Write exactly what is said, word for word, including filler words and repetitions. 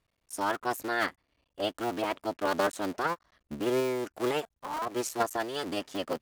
सर्कसमा एक्रोब्याटको प्रदर्शन त बिल्कुलै अविश्वसनीय देखिएको